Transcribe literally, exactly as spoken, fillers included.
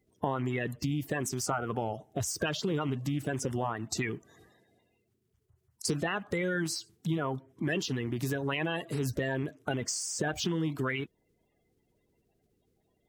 on the uh, defensive side of the ball, especially on the defensive line too. So that bears, you know, mentioning because Atlanta has been an exceptionally great